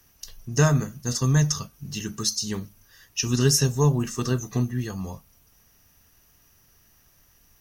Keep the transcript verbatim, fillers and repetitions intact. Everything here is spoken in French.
Dame! notre maître, dit le postillon, je voudrais savoir où il faudrait vous conduire, moi.